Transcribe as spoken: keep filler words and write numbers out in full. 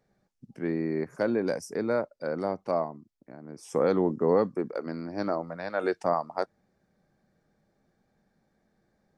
بيخلي الأسئلة آه، لها طعم، يعني السؤال والجواب بيبقى من هنا أو من هنا ليه طعم حتى.